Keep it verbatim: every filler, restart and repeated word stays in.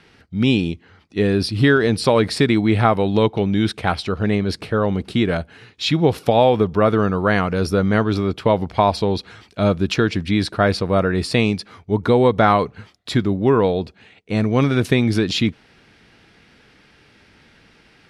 me is here in Salt Lake City, we have a local newscaster. Her name is Carol Makita. She will follow the brethren around as the members of the twelve apostles of the Church of Jesus Christ of Latter-day Saints will go about to the world. And one of the things that she